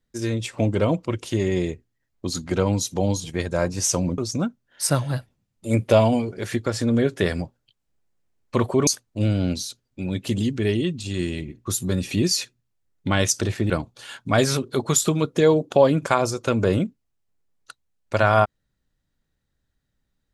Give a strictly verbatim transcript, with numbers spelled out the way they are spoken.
gente com grão, porque os grãos bons de verdade são muitos, né? São, é. Então eu fico assim no meio termo. Procuro uns, um equilíbrio aí de custo-benefício, mas preferirão. Mas eu eu costumo ter o pó em casa também, para